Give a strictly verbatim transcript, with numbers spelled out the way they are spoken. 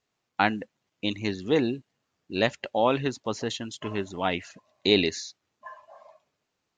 and in his will left all his possessions to his wife Alice.